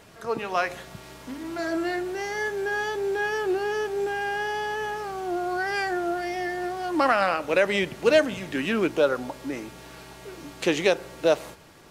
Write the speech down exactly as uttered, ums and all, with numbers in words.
And you're like, na, na, na, na, na, whatever you whatever you do, you do it better than me, because you got that